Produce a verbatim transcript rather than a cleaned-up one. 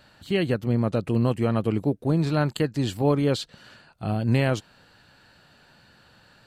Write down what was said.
για τμήματα του νότιο-ανατολικού Queensland και της βόρειας α, Νέας